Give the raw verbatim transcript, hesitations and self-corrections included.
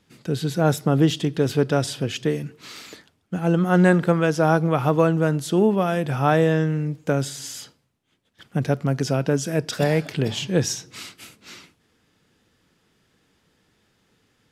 Das ist erstmal wichtig, dass wir das verstehen. Bei allem anderen können wir sagen, wollen wir uns so weit heilen, dass, man hat mal gesagt, dass es erträglich ist.